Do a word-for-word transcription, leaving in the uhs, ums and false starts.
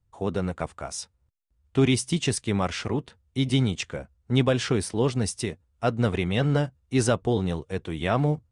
хода на Кавказ. Туристический маршрут, единичка, небольшой сложности, одновременно и заполнил эту яму,